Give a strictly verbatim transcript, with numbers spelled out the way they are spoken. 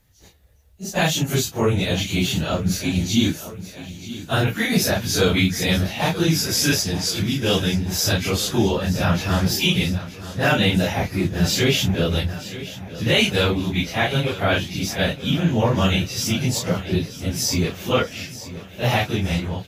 his passion for supporting the education of Muskegon's youth. On a previous episode, we examined Hackley's assistance to rebuilding the Central School in downtown Muskegon, now named the Hackley Administration Building. Today, though, we will be tackling a project he spent even more money to see constructed and to see it flourish, the Hackley Manual.